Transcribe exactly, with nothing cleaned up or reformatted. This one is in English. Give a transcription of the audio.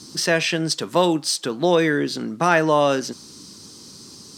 sessions to votes to lawyers and bylaws.